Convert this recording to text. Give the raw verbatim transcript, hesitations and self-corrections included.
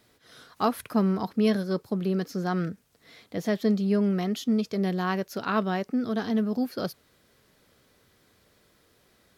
Oft kommen auch mehrere Probleme zusammen. Deshalb sind die jungen Menschen nicht in der Lage zu arbeiten oder eine Berufsausbildung